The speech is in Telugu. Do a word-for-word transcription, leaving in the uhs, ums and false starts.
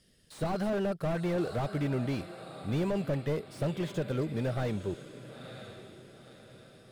సాధారణ కార్డియల్ రాపిడి నుండి నియమం కంటే సంక్లిష్టతలు మినహాయింపు.